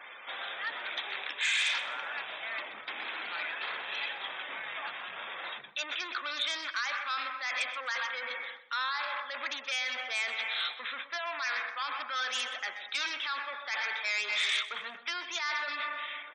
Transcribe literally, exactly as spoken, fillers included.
In conclusion, I promise that if elected, I, Liberty Van Zandt, will fulfill my responsibilities as Student Council Secretary with enthusiasm